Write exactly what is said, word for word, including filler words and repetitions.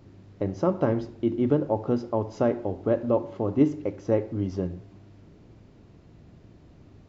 and sometimes it even occurs outside of wedlock for this exact reason